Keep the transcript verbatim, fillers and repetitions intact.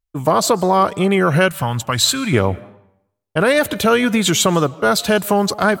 VasaBla in-ear headphones by Sudio. And I have to tell you, these are some of the best headphones I've